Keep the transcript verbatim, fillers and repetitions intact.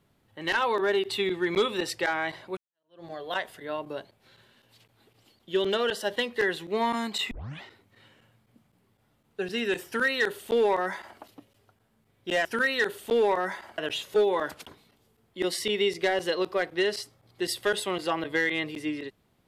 And now we're ready to remove this guy. I wish I had a little more light for y'all, but you'll notice I think there's one, two, there's either three or four. Yeah, three or four. There's four. You'll see these guys that look like this. This first one is on the very end. He's easy to